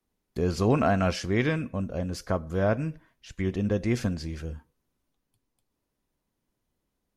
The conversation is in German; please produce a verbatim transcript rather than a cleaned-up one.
Der Sohn einer Schwedin und eines Kapverden spielt in der Defensive.